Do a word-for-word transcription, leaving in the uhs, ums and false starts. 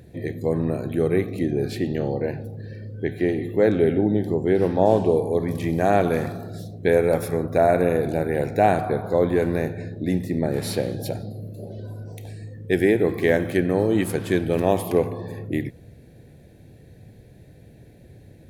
e con gli orecchi del Signore, perché quello è l'unico vero modo originale per affrontare la realtà, per coglierne l'intima essenza. È vero che anche noi, facendo nostro il